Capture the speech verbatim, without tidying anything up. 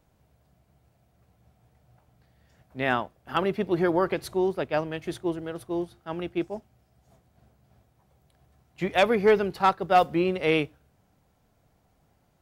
Now, how many people here work at schools, like elementary schools or middle schools? How many people? Do you ever hear them talk about being a